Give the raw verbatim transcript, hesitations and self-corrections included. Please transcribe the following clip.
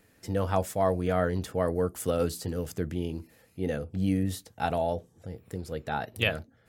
to know how far we are into our workflows, to know if they're being, you know, used at all, like, things like that. Yeah. Know?